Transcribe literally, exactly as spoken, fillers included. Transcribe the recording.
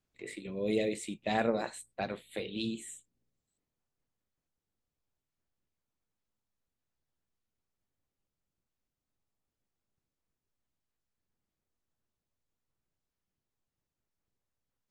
que si lo voy a visitar va a estar feliz.